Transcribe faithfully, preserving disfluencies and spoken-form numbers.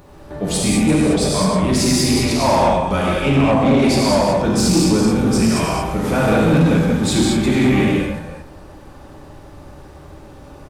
Of stuur e-pos aan W C C S A by N R B S A punt C O punt Z A vir verdere inligting besoek W W W punt